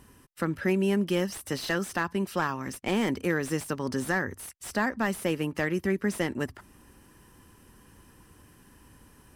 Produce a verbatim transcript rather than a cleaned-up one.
From premium gifts to show-stopping flowers and irresistible desserts, start by saving thirty-three percent with